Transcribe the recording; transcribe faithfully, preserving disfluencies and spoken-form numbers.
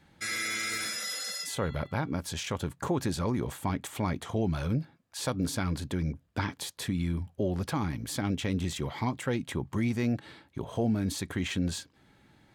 Sorry about that. That's a shot of cortisol, your fight-flight hormone. Sudden sounds are doing that to you all the time. Sound changes your heart rate, your breathing, your hormone secretions.